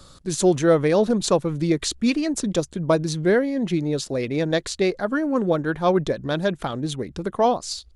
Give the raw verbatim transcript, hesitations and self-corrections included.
The soldier availed himself of the expedient suggested by this very ingenious lady, and next day everyone wondered how a dead man had found his way to the cross.